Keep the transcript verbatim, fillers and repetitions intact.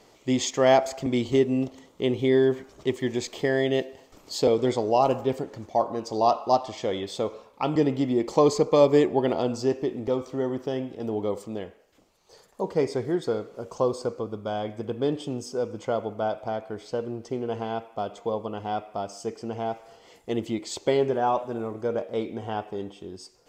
These straps can be hidden in here if you're just carrying it. So there's a lot of different compartments, a lot, lot to show you. So I'm going to give you a close-up of it. We're going to unzip it and go through everything, and then we'll go from there. Okay, so here's a, a close-up of the bag. The dimensions of the travel backpack are seventeen and a half by twelve and a half by six and a half. And if you expand it out, then it'll go to eight and a half inches.